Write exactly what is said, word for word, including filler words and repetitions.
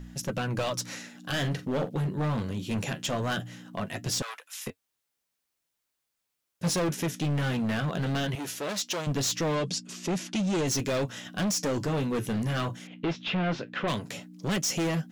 Mister Bangart, and what went wrong. You can catch all that on episode fi- episode fifty-nine now, and a man who first joined the Strawbs fifty years ago and still going with them now is Chas Cronk. Let's hear